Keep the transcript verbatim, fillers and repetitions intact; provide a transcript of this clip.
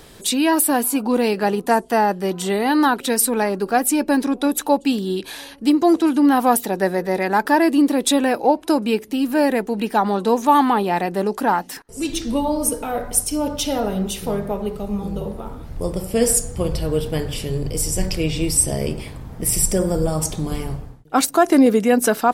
C I A să asigure egalitatea de gen, accesul la educație pentru toți copiii. Din punctul dumneavoastră de vedere, la care dintre cele opt obiective Republica Moldova mai are de lucrat? Which goals are still a challenge for Republic of Moldova? Well, the first point I would mention is exactly as you say, this is still the last mile. Aș scoate în evidență faptul